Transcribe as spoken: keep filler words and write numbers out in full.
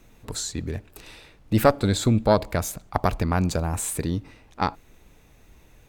possibile. Di fatto nessun podcast, a parte Mangianastri, ha